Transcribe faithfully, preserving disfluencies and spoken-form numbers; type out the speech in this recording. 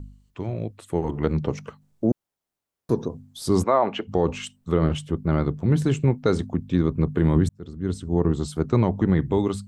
от твоя гледна точка? Съзнавам, че повече време ще ти отнеме да помислиш, но тези, които идват на Прима Виста, разбира се, говорих за света, но ако има и български